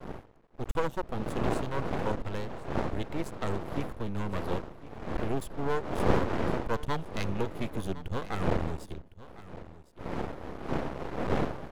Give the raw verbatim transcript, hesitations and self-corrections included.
ওঠৰশ পঞ্চল্লিছ চনৰ শেষৰফালে ব্ৰিটিছ আৰু শিখ সৈন্যৰ মাজত ফিৰোজপুৰৰ ওচৰত প্ৰথম এংলো-শিখ যুদ্ধ আৰম্ভ হৈছিল।